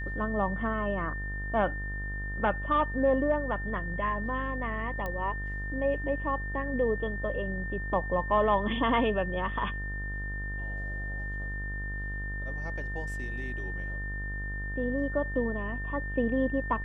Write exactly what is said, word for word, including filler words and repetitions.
นั่งร้องไห้อะ แบบ แบบชอบเนื้อเรื่องแบบหนัง drama นะ แต่ว่าไม่ ไม่ชอบนั่งดูจนตัวเองจิตตก แล้วก็ร้อง ไห้ แบบเนี้ยค่ะ อ๋อครับ แล้วถ้าเป็นพวกซีรีส์ดูไหมครับ? ซีรีส์ก็ดูนะ ถ้าซีรีส์ที่ตั๊ก